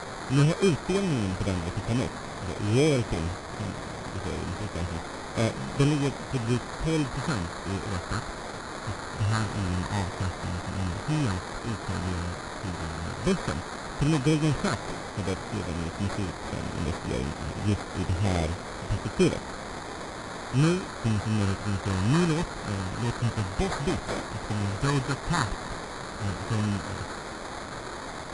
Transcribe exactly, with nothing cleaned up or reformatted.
Den här utdelningen på den vi kan upp, rörelsen, den ligger på drygt tolv procent i året. Det här är en avkastning som är helt uttagerad till börsen. Till och med Goldman Sachs har börjat skriva en mycket som investering just i det här perspektivet. Nu finns det något som heter ny låt, låt som heter Boss Beat, som är Doja Cat, som